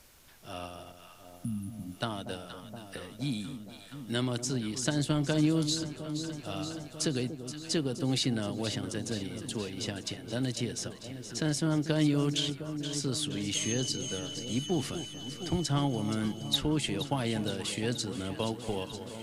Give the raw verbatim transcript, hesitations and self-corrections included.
呃大的呃意义。那么至于三酸甘油酯，呃，这个这个东西呢，我想在这里做一下简单的介绍。三酸甘油酯是属于血脂的一部分。通常我们抽血化验的血脂呢，包括